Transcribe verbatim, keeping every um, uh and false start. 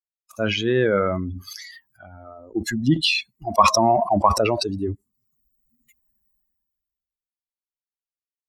partager euh, euh, au public en, partant, en partageant tes vidéos?